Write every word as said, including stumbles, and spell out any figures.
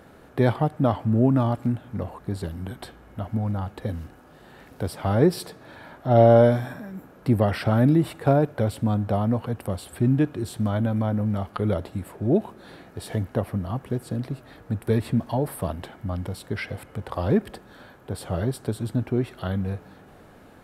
der hat nach Monaten noch gesendet, nach Monaten. Das heißt, äh, die Wahrscheinlichkeit, dass man da noch etwas findet, ist meiner Meinung nach relativ hoch. Es hängt davon ab letztendlich, mit welchem Aufwand man das Geschäft betreibt. Das heißt, das ist natürlich eine